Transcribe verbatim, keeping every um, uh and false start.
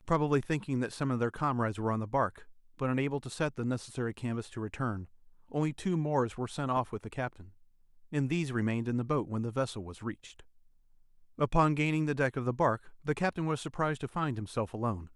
probably thinking that some of their comrades were on the bark, but unable to set the necessary canvas to return. Only two Moors were sent off with the captain, and these remained in the boat when the vessel was reached. Upon gaining the deck of the bark, the captain was surprised to find himself alone.